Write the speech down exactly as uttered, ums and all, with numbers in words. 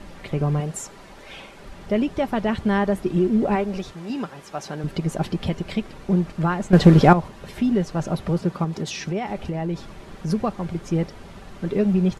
Gregor Mainz. Da liegt der Verdacht nahe, dass die E U eigentlich niemals was Vernünftiges auf die Kette kriegt. Und war es natürlich auch. Vieles, was aus Brüssel kommt, ist schwer erklärlich, super kompliziert und irgendwie nicht